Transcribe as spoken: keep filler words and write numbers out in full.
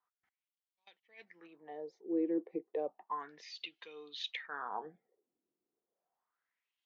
Gottfried Leibniz later picked up on Stucco's term.